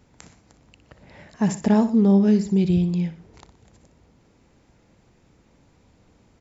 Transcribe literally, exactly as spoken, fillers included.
астрал новое измерение